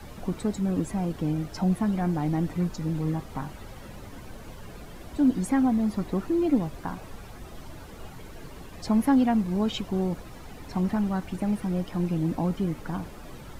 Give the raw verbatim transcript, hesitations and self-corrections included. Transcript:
고쳐주는 의사에게 정상이란 말만 들을 줄은 몰랐다. 좀 이상하면서도 흥미로웠다. 정상이란 무엇이고 정상과 비정상의 경계는 어디일까?